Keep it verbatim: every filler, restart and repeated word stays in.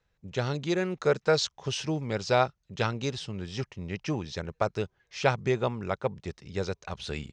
جہانگیرن کٔر تس خسرو مرزا جہانگیر سُنٛد زیُٹھ نیٚچُو زینہِ پتہٕ شاہ بیگم لقب دِتھ یزتھ افضٲیی۔